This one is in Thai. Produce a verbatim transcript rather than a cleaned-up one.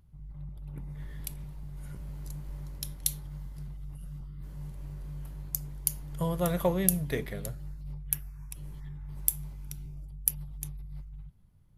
อ๋อตอนนั้นเขาก็ยังเด็กอะนะ